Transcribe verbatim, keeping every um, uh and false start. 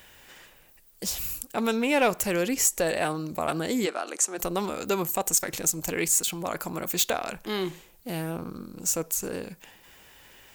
ja, men mer av terrorister än bara naiva liksom, utan de, de uppfattas verkligen som terrorister som bara kommer och förstör. Mm. Um, så att